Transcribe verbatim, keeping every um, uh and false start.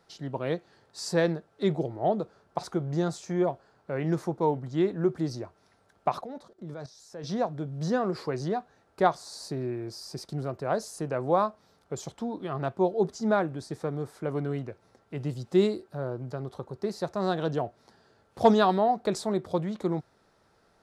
équilibrée, saine et gourmande, parce que bien sûr, euh, il ne faut pas oublier le plaisir. Par contre, il va s'agir de bien le choisir, car c'est ce qui nous intéresse, c'est d'avoir euh, surtout un apport optimal de ces fameux flavonoïdes et d'éviter, euh, d'un autre côté, certains ingrédients. Premièrement, quels sont les produits que l'on